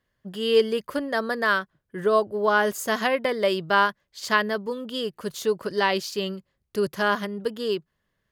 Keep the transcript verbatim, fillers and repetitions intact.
ꯒꯤ ꯂꯤꯈꯨꯟ ꯑꯃꯅ ꯔꯣꯛꯋꯥꯜ ꯁꯍꯔꯗ ꯂꯩꯕ ꯁꯥꯟꯅꯕꯨꯡꯒꯤ ꯈꯨꯠꯁꯨ ꯈꯨꯠꯂꯥꯏꯁꯤꯡ ꯇꯨꯊꯍꯟꯕꯒꯤ